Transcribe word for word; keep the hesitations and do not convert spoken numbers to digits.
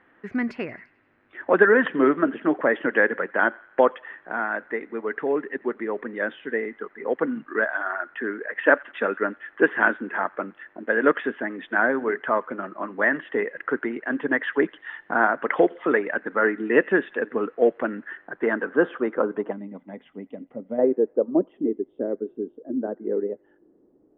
movement here? Well, there is movement. There's no question or doubt about that. But uh, they, we were told it would be open yesterday. It would be open uh, to accept the children. This hasn't happened. And by the looks of things now, we're talking on, on Wednesday. It could be into next week. Uh, but hopefully, at the very latest, it will open at the end of this week or the beginning of next week and provide us the much-needed services in that area.